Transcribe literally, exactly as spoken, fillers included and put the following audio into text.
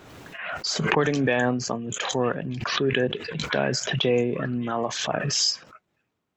Supporting bands on the tour included It Dies Today and Malefice.